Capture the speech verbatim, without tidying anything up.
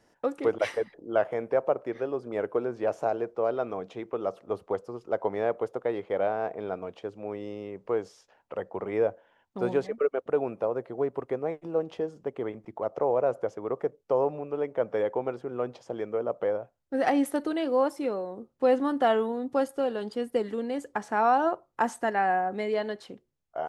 Ok. Pues la, gen- la gente a partir de los miércoles ya sale toda la noche y pues las- los puestos, la comida de puesto callejera en la noche es muy pues recurrida. Entonces yo Ok. siempre me he preguntado de que, güey, ¿por qué no hay lonches de que veinticuatro horas? Te aseguro que todo el mundo le encantaría comerse un lonche saliendo de la peda. Pues ahí está tu negocio. Puedes montar un puesto de lonches de lunes a sábado hasta la medianoche.